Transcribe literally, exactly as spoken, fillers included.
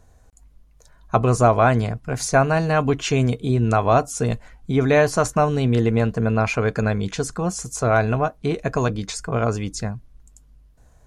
Образование, профессиональное обучение и инновации являются основными элементами нашего экономического, социального и экологического развития.